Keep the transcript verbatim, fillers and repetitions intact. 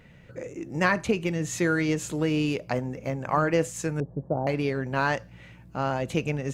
not taken as seriously, and, and artists in the society are not uh, taken as